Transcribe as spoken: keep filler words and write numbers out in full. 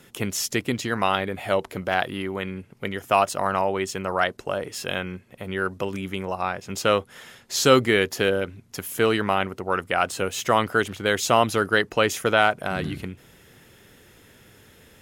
can stick into your mind and help combat you when, when your thoughts aren't always in the right place and, and you're believing lies. And so, so good to to fill your mind with the Word of God. So strong encouragement to there. Psalms are a great place for that. Uh, mm-hmm. You can